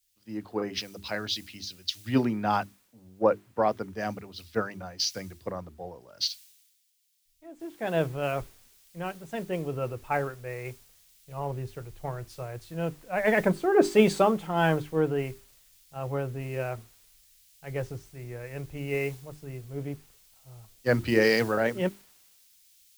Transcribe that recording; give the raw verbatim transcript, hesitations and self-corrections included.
the equation, the piracy piece of it's really not what brought them down, but it was a very nice thing to put on the bullet list. Yeah, it's just kind of, uh, you know, the same thing with uh, the Pirate Bay, you know, all of these sort of torrent sites. You know, I, I can sort of see sometimes where the, uh, where the, uh, I guess it's the uh, M P A, what's the movie? Uh, M P A A, right? M